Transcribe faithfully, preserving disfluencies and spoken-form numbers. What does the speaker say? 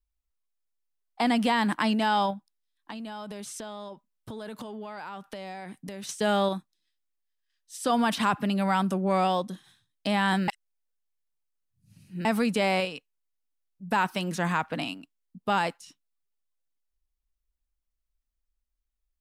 And again, I know, I know there's still political war out there. There's still so much happening around the world. And every day, bad things are happening. But